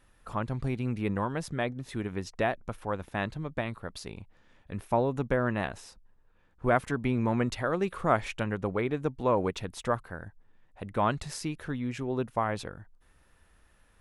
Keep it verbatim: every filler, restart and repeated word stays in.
Contemplating the enormous magnitude of his debt before the phantom of bankruptcy, and followed the Baroness, who, after being momentarily crushed under the weight of the blow which had struck her, had gone to seek her usual adviser.